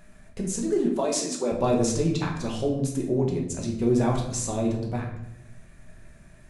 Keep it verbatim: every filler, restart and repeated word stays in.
Consider the devices whereby the stage actor holds the audience as he goes out at the side and back.